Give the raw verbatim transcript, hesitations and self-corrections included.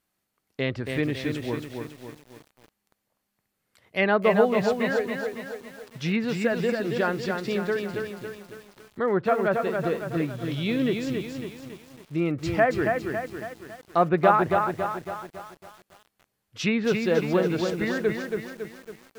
and to finish His work. And of the Holy Spirit, Jesus said this in John sixteen thirteen. Remember, we're talking about the, the, the unity, the integrity of the Godhead. Jesus said, when the Spirit of